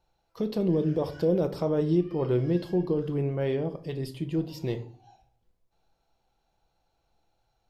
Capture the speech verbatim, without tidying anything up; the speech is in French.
Cotton Warburton a travaillé pour le Metro-Goldwyn-Mayer et les studios Disney.